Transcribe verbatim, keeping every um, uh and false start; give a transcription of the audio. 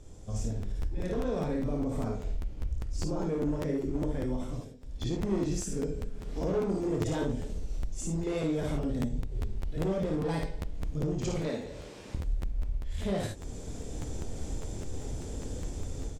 mais dama lay wax rek Bamba Fall su ma amee lu ma koy lu ma koy wax je dirais juste que waroon na mën a jàng si maire yi nga xamante ne dañoo dem laaj ba ñu jox leen xeex